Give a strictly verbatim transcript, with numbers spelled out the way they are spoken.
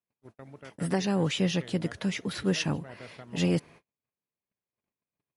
Zdarzało się, że kiedy ktoś usłyszał, że jest